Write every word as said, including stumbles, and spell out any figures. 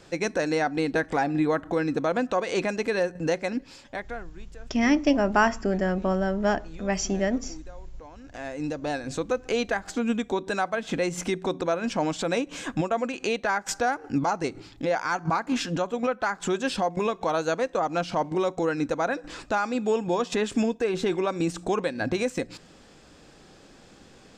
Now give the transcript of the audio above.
থেকে তাহলে আপনি এটা ক্লাইম রিওয়ার্ড করে নিতে পারবেন। তবে এখান থেকে দেখেন একটা recharge Can I take a bus to the Boulevard residence? In the balance, অর্থাৎ এই টাস্কটা যদি করতে না পারেন সেটাই স্কিপ করতে পারেন, সমস্যা নেই। মোটামুটি এই টাস্কটা বাদে আর বাকি যতগুলো টাস্ক রয়েছে সবগুলো করা যাবে, তো আপনার সবগুলো করে নিতে পারেন। তো আমি বলবো শেষ মুহূর্তে এসে এগুলো মিস করবেন না, ঠিক আছে।